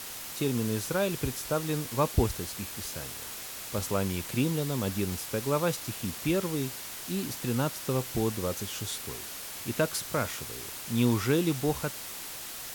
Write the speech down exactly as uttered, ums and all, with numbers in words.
Термин «Израиль» представлен в апостольских писаниях. Послание к римлянам, одиннадцатая глава, стихи первый и с тринадцатого по двадцать шестой. Итак, спрашиваю, неужели Бог от...